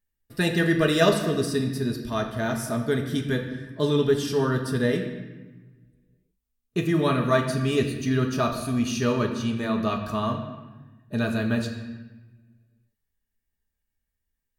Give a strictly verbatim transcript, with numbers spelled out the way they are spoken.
Thank everybody else for listening to this podcast. I'm going to keep it a little bit shorter today. If you want to write to me, it's judochopsuey show at gmail dot com. And as I mentioned,